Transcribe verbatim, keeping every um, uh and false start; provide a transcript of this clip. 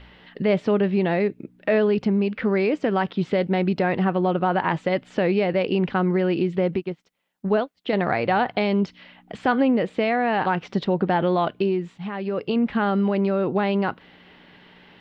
they're sort of, you know, early to mid-career. So like you said, maybe don't have a lot of other assets. So yeah, their income really is their biggest wealth generator. And something that Sarah likes to talk about a lot is how your income, when you're weighing up